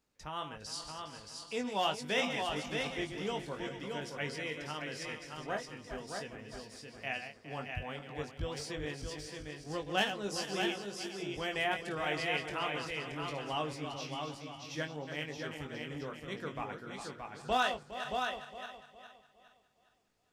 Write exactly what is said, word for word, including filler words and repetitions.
Thomas, Thomas in Las Vegas, which was a big deal for him because Isaiah Thomas had threatened Bill Simmons at one point because Bill Simmons relentlessly went after Isaiah Thomas and he was a lousy general manager for the New York Knickerbockers. But, but,